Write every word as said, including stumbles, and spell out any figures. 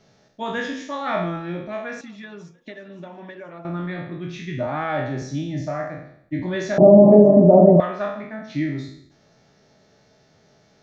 Pô, deixa eu te falar, mano. Eu tava esses dias querendo dar uma melhorada na minha produtividade, assim, saca? E comecei a dar uma pesquisada em vários aplicativos.